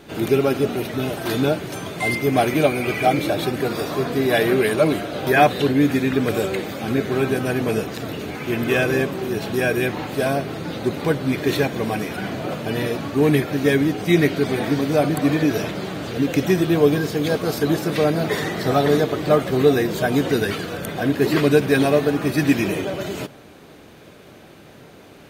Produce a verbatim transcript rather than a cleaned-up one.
विदर्भाचे प्रश्न येणं आणि ते मार्गी लावण्याचं काम शासन करत असते ते याही वेळेला होईल. यापूर्वी दिलेली मदत आणि पुढे देणारी मदत एनडीआरएफ एसडीआरएफच्या दुप्पट निकषाप्रमाणे आणि दोन हेक्टरच्या ऐवजी तीन हेक्टरपर्यंतची मदत आम्ही दिलेलीच आहे आणि किती दिली वगैरे सगळे आता सविस्तरपणानं सभागृहाच्या पटलावर ठेवलं जाईल, सांगितलं जाईल आम्ही कशी मदत देणार आहोत आणि कशी दिली जाईल.